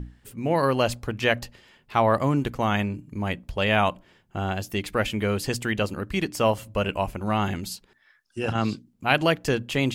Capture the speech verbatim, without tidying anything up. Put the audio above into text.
more or less project how our own decline might play out. Uh, as the expression goes, history doesn't repeat itself, but it often rhymes. Yes. Um, I'd like to change